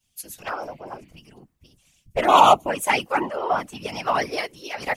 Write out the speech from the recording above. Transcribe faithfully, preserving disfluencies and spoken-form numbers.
suonavano con altri gruppi. Però poi sai, quando ti viene voglia di avere a